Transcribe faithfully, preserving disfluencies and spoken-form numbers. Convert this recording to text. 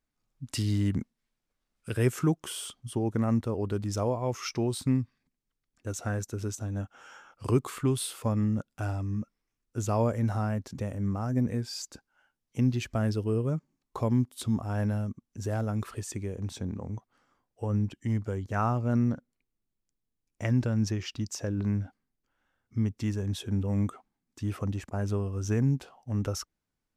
die Reflux, sogenannte, oder die Saueraufstoßen. Das heißt, es ist ein Rückfluss von ähm, Sauerinhalt, der im Magen ist, in die Speiseröhre, kommt zu einer sehr langfristigen Entzündung. Und über Jahre ändern sich die Zellen mit dieser Entzündung, die von der Speiseröhre sind. Und das